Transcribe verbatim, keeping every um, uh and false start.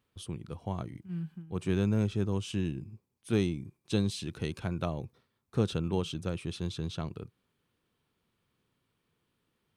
诉你的话语，嗯，我觉得那些都是最真实可以看到课程落实在学生身上的。